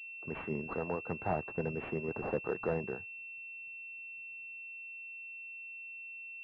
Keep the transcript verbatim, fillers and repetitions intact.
machines are more compact than a machine with a separate grinder.